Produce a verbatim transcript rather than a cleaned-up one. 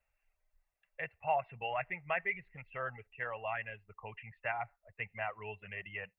It's possible. I think my biggest concern with Carolina is the coaching staff. I think Matt Rule's an idiot.